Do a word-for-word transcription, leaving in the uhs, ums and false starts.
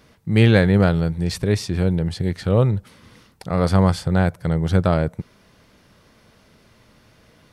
mille nimel nad nii stressis on ja mis see kõik seal on, aga samas sa näed ka nagu seda, et